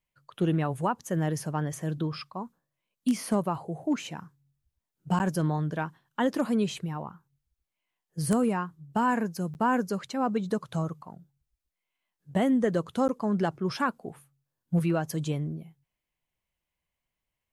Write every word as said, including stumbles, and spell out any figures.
który miał w łapce narysowane serduszko, i sowa Chuchusia, bardzo mądra, ale trochę nieśmiała. Zoja bardzo, bardzo chciała być doktorką. Będę doktorką dla pluszaków, mówiła codziennie.